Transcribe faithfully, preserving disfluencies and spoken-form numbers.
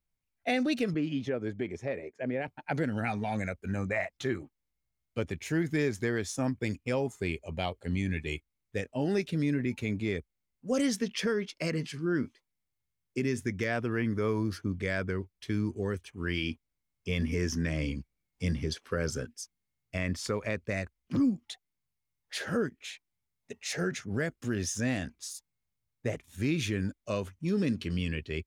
And we can be each other's biggest headaches. I mean, I, I've been around long enough to know that too. But the truth is, there is something healthy about community that only community can give. What is the church at its root? It is the gathering those who gather two or three in his name, in his presence. And so at that root, church, the church represents that vision of human community